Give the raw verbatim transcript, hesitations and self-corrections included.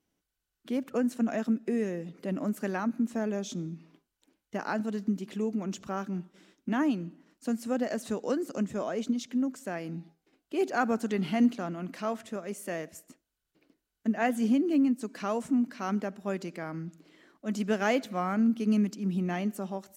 Gebt uns von eurem Öl, denn unsere Lampen verlöschen. Da antworteten die Klugen und sprachen, nein, sonst würde es für uns und für euch nicht genug sein. Geht aber zu den Händlern und kauft für euch selbst. Und als sie hingingen zu kaufen, kam der Bräutigam. Und die bereit waren, gingen mit ihm hinein zur Hochzeit.